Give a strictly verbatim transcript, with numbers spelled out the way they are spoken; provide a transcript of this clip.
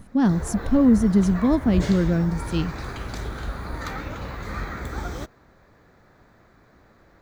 Well, suppose it is a bullfight you are going to see.